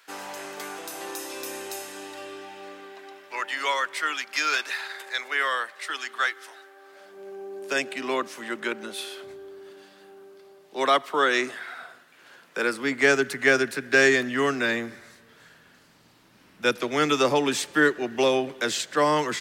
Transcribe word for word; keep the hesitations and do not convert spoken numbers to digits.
Lord, you are truly good, and we are truly grateful. Thank you, Lord, for your goodness. Lord, I pray that as we gather together today in your name, that the wind of the Holy Spirit will blow as strong or